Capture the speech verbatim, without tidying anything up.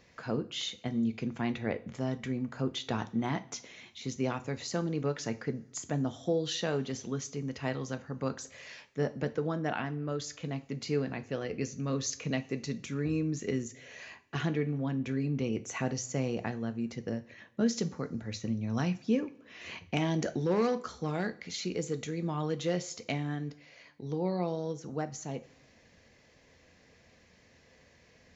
coach, and you can find her at the dream coach dot net. She's the author of so many books. I could spend the whole show just listing the titles of her books. The, but the one that I'm most connected to, and I feel like is most connected to dreams, is one hundred and one Dream Dates, How to Say I Love You to the Most Important Person in Your Life, You. And Laurel Clark, she is a dreamologist, and Laurel's website